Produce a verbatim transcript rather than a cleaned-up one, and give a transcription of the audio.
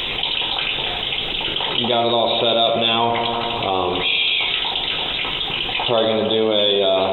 You got it all set up now. Um, probably going to do a uh,